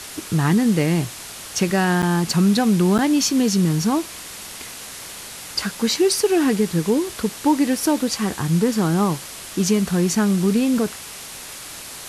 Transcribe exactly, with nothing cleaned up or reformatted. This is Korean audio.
많은데 제가 점점 노안이 심해지면서 자꾸 실수를 하게 되고 돋보기를 써도 잘 안 돼서요. 이젠 더 이상 무리인 것